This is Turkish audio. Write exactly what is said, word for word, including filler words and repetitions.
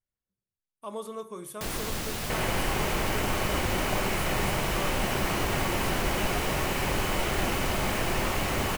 Amazon'a koysam